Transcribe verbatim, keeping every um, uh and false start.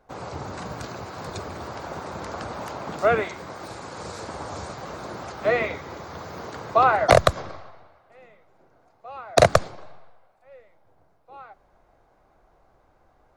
Ready. Aim. Fire.